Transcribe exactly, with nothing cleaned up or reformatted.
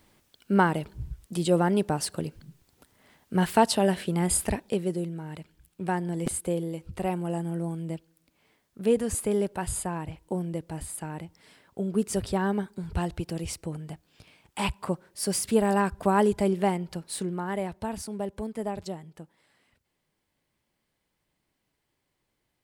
Mare di Giovanni Pascoli. M'affaccio alla finestra e vedo il mare. Vanno le stelle, tremolano l'onde. Vedo stelle passare, onde passare. Un guizzo chiama, un palpito risponde. Ecco, sospira l'acqua, alita il vento. Sul mare è apparso un bel ponte d'argento.